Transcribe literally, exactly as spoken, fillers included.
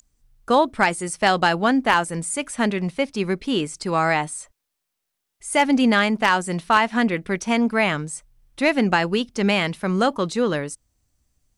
Gold prices fell by one thousand six hundred fifty rupees to Rs seventy-nine thousand five hundred per ten grams, driven by weak demand from local jewelers.